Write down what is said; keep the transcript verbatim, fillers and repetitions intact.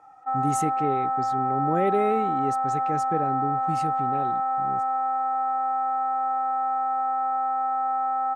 Dice que, pues, uno muere y después se queda esperando un juicio final. Es